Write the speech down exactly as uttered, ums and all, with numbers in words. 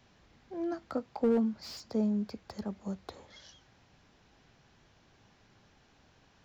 На каком стенде ты работаешь?